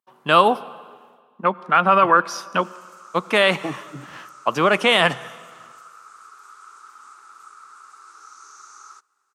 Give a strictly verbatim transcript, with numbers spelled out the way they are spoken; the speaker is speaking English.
No? Nope, not how that works. Nope. Okay. I'll do what I can.